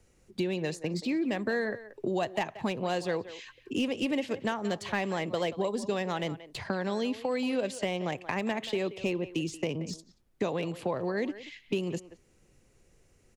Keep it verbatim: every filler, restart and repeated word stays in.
doing those things. Do you remember what that point was, or even even if it, not in the timeline, but like what was going on internally for you of saying like, I'm actually okay with these things going forward, being the